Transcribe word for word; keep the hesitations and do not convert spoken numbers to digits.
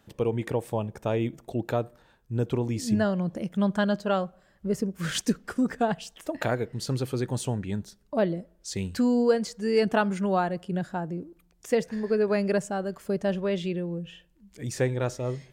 para o microfone que está aí colocado naturalíssimo. Não, não é que não está natural. Vê sempre que foste tu que colocaste. Então caga, começamos a fazer com som ambiente. Olha, sim. Tu antes de entrarmos no ar aqui na rádio, disseste uma coisa bem engraçada que foi: estás bué gira hoje. Isso é engraçado?